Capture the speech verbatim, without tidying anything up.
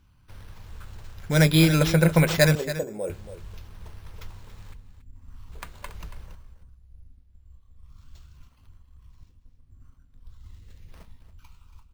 Bueno, aquí los centros comerciales me dicen mall.